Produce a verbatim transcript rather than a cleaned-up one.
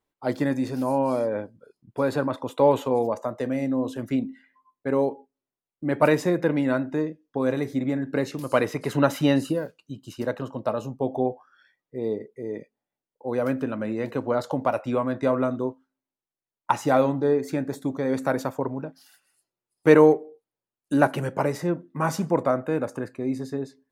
Hay quienes dicen, no, eh, puede ser más costoso, bastante menos, en fin. Pero me parece determinante poder elegir bien el precio. Me parece que es una ciencia y quisiera que nos contaras un poco, eh, eh, obviamente en la medida en que puedas comparativamente hablando, hacia dónde sientes tú que debe estar esa fórmula. Pero la que me parece más importante de las tres que dices es